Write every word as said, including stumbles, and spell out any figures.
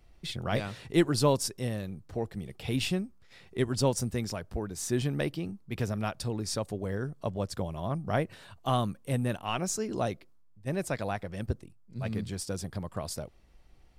right? Yeah. It results in poor communication. It results in things like poor decision making because I'm not totally self-aware of what's going on, right? Um, and then honestly, like then it's like a lack of empathy. Mm-hmm. Like it just doesn't come across that